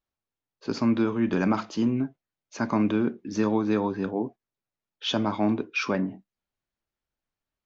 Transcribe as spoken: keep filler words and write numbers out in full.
soixante-deux rue de Lamartine, cinquante-deux, zéro zéro zéro, Chamarandes-Choignes